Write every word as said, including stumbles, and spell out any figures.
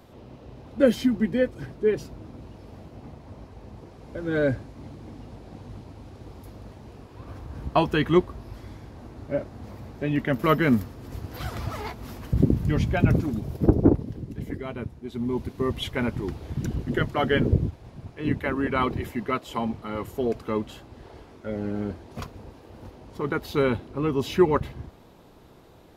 Dat should be dit. Dus. En uh, I'll take a look. Yeah. Then you can plug in your scanner tool. If you got it, this is a multi-purpose scanner tool. You can plug in and you can read out if you got some uh, fault codes. Uh, so that's uh, a little short